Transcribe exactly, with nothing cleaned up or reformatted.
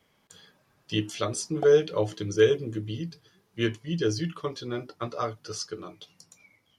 Die Pflanzenwelt auf demselben Gebiet wird wie der Südkontinent Antarktis genannt.